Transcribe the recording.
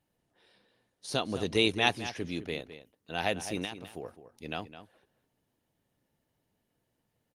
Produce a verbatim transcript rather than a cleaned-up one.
something with a Dave Matthews tribute band, and I hadn't seen that before, you know?